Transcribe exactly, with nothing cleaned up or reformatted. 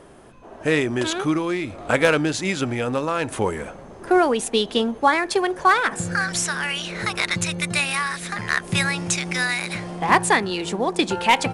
Hey, Miss Kuroi. I got a Miss Izumi on the line for you. Kuroi speaking. Why aren't you in class? I'm sorry. I gotta take the day off. I'm not feeling too good. That's unusual. Did you catch a